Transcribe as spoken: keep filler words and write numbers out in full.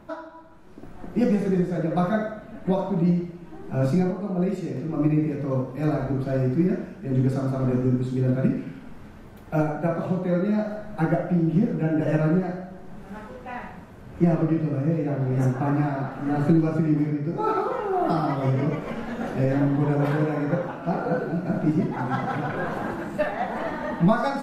Dia biasa-biasa saja. Bahkan waktu di uh, Singapura atau Malaysia itu Maminity atau Ella grup saya itu ya, yang juga sama-sama dari dua ribu sembilan tadi, uh, dapat hotelnya agak pinggir dan daerahnya menakutkan. Ya begitulah ya, yang yang tanya, yang seliwar-seliwir itu, ah, gitu. Ya, yang menggoda-goda gitu. Ah, ah, ah, ah, makan